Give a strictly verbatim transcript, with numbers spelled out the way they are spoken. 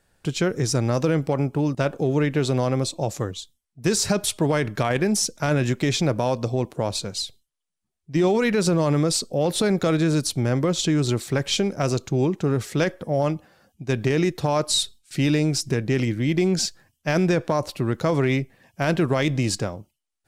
Literature is another important tool that Overeaters Anonymous offers. This helps provide guidance and education about the whole process. The Overeaters Anonymous also encourages its members to use reflection as a tool to reflect on their daily thoughts, feelings, their daily readings, and their path to recovery, and to write these down.